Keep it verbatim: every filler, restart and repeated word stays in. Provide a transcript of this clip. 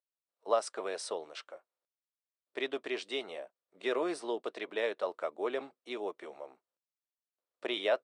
Ласковое солнышко. Предупреждение. Герои злоупотребляют алкоголем и опиумом. Приятно.